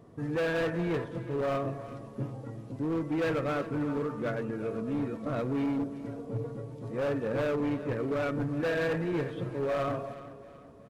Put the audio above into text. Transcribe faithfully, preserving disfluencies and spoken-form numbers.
الذي يسطوى دوب يلغى في المرجع للغني القهوي يا الهاوي تهوى من لاني يسطوى